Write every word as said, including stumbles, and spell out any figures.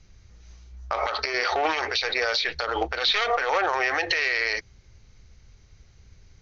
A partir de junio empezaría cierta recuperación, pero bueno, obviamente